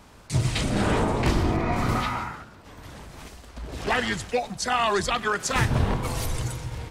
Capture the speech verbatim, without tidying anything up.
Radiant's bottom tower is under attack.